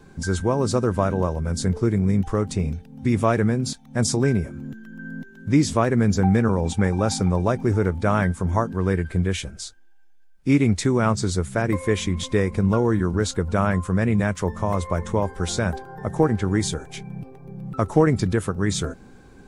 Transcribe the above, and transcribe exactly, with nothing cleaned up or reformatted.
as well as other vital elements including lean protein, B vitamins, and selenium. These vitamins and minerals may lessen the likelihood of dying from heart-related conditions. Eating two ounces of fatty fish each day can lower your risk of dying from any natural cause by twelve percent, according to research. According to different research,